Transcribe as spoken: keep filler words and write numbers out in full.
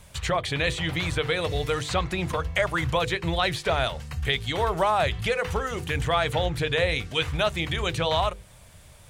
Trucks and S U Vs available, there's something for every budget and lifestyle. Pick your ride, get approved, and drive home today with nothing due until auto.